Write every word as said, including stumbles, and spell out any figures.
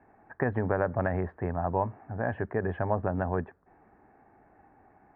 Kezdjünk bele ebbe a nehéz témába. Az első kérdésem az lenne, hogy